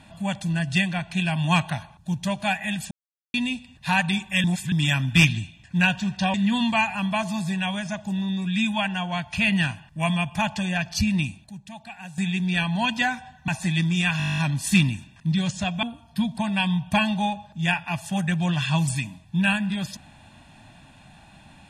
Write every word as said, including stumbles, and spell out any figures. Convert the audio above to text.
kuwa tunajenga kila mwaka kutoka elfu mbili hadi elfu mia mbili. Na tuta nyumba ambazo zinaweza kununuliwa na Wakenya wa mapato ya chini kutoka asilimia moja asilimia hamsini. Ndio sababu tuko na mpango ya affordable housing. Na ndio